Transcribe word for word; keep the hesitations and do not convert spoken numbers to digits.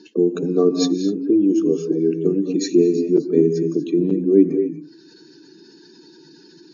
Spoken notes isn't unusual for your to risk the pace and continued reading.